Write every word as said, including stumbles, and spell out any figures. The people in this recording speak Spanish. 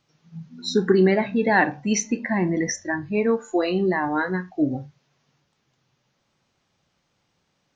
Su primera gira artística en el extranjero fue en La Habana, Cuba.